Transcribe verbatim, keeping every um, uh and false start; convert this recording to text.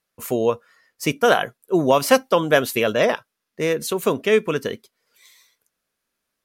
få sitta där, oavsett om vems fel det är. Det, så funkar ju politik.